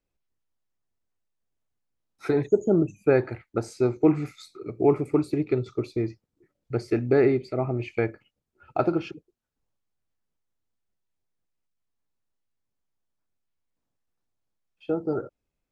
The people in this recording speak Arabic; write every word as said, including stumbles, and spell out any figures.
في انسبشن مش فاكر، بس في وولف وولف فول ستريت كان سكورسيزي، بس الباقي بصراحة مش فاكر. اعتقد ش... شاطر.